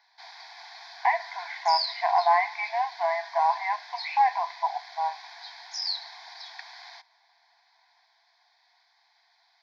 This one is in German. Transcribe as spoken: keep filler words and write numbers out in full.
Einzelstaatliche Alleingänge seien daher zum Scheitern verurteilt.